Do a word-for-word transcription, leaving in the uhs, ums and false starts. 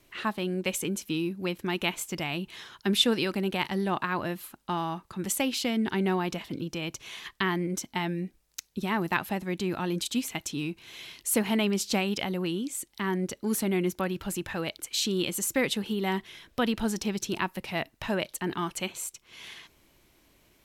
having this interview with my guest today. I'm sure that you're going to get a lot out of our conversation. I know I definitely did. And um, yeah, without further ado, I'll introduce her to you. So her name is Jade Eloise, and also known as Body Posi Poet. She is a spiritual healer, body positivity advocate, poet and artist.